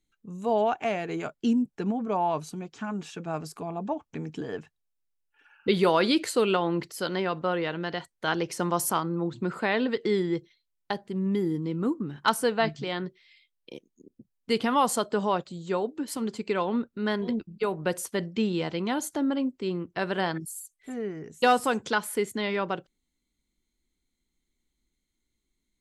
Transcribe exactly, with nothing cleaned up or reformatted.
vad är det jag inte mår bra av som jag kanske behöver skala bort i mitt liv? Jag gick så långt så när jag började med detta, liksom var sann mot mig själv i ett minimum. Alltså verkligen, det kan vara så att du har ett jobb som du tycker om, men mm. jobbets värderingar stämmer inte in överens. Precis. Jag har sån klassisk när jag jobbade